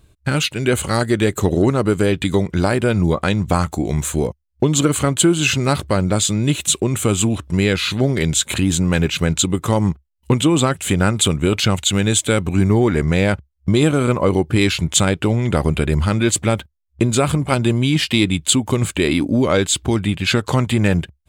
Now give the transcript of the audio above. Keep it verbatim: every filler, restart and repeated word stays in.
herrscht in der Frage der Corona-Bewältigung leider nur ein Vakuum vor. Unsere französischen Nachbarn lassen nichts unversucht, mehr Schwung ins Krisenmanagement zu bekommen. Und so sagt Finanz- und Wirtschaftsminister Bruno Le Maire mehreren europäischen Zeitungen, darunter dem Handelsblatt, in Sachen Pandemie stehe die Zukunft der E U als politischer Kontinent.